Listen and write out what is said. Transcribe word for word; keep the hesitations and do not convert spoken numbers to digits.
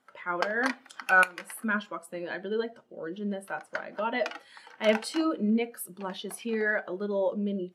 powder, um, Smashbox thing. I really like the orange in this. That's why I got it. I have two N Y X blushes here, a little mini